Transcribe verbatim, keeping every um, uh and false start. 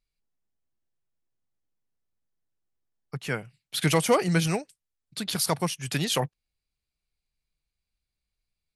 Ok, ouais. Parce que genre, tu vois, imaginons, un truc qui se rapproche du tennis, genre